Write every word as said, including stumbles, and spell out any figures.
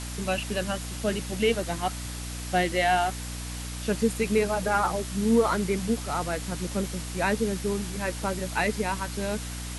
zum Beispiel, dann hast du voll die Probleme gehabt, weil der Statistiklehrer da auch nur an dem Buch gearbeitet hat. Du konntest das die alte Version, die halt quasi das alte Jahr hatte